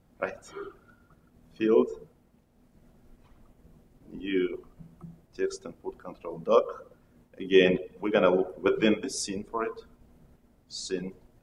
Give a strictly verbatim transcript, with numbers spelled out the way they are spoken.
right? Field new text input control doc. Again, we're gonna look within the scene for it. Scene